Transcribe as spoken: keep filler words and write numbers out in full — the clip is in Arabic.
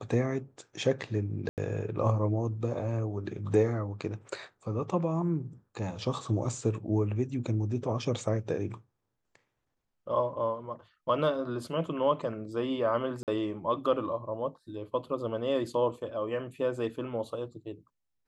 بتاعة شكل ال- الأهرامات بقى والإبداع وكده. فده طبعا كشخص مؤثر، والفيديو كان مدته عشر ساعات تقريبا. اه اه ما- وانا اللي سمعته ان هو كان زي عامل زي مؤجر الاهرامات لفتره زمنيه يصور فيها او يعمل فيها زي فيلم وثائقي كده.